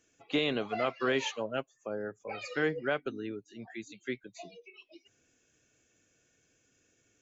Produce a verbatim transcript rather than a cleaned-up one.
The gain of an operational amplifier falls very rapidly with increasing frequency.